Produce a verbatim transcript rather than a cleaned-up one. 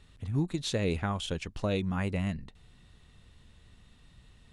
and who could say how such a play might end?